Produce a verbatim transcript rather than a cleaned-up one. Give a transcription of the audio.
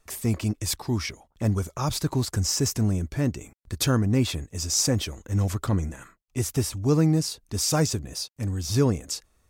thinking is crucial, and with obstacles consistently impending, determination is essential in overcoming them. It's this willingness, decisiveness, and resilience